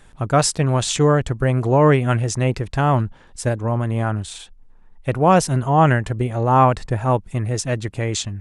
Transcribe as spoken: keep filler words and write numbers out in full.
Augustine was sure to bring glory on his native town, said Romanianus. It was an honor to be allowed to help in his education.